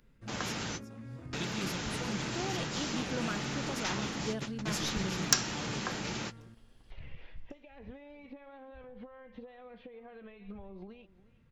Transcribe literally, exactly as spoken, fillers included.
Santore e diplomatico italiano del Rinascimento. Hey guys, me, Today I'm going to show you how to make the most leak